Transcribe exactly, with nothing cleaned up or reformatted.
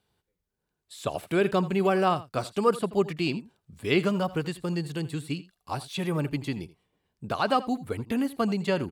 Software company వాళ్ళ customer support team వేగంగా ప్రతిస్పందించడం చూసి ఆశ్చర్యమనిపించింది. దాదాపు వెంటనే స్పందించారు!